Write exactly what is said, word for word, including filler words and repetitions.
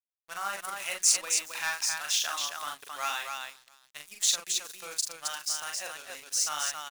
When I from head swaying past, I shall not find the bride, and you shall be the first and last I ever made beside.